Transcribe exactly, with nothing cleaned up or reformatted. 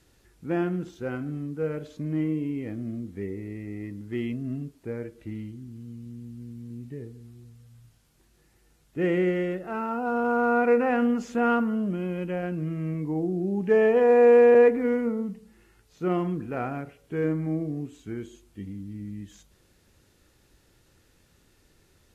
Vem sänder sneen vid vintertider? Det är den samme, den gode Gud, som lärte Moses dyst